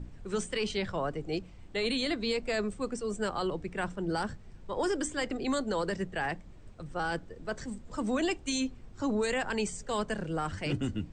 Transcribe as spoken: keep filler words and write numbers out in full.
hoeveel stres jy gehad het nie. Nou hierdie hele week um, fokus ons nou al op die krag van lag, maar ons het besluit om iemand nader te trek wat wat ge gewoonlik die gehore aan die skater lag het.